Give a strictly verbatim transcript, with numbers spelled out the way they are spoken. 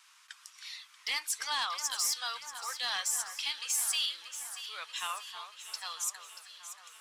Dense clouds of smoke or dust can be seen through a powerful telescope.